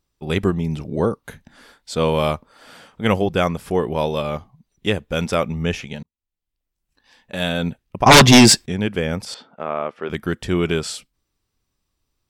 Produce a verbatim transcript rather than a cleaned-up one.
labor means work. So uh, we're going to hold down the fort while, uh, yeah, Ben's out in Michigan. And apologies in advance uh, for the gratuitous